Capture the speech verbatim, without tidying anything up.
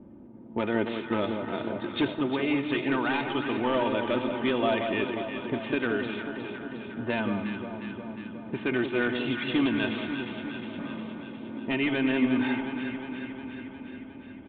Whether it's uh, uh, just the ways they interact with the world that doesn't feel like it considers them, considers their humanness. And even in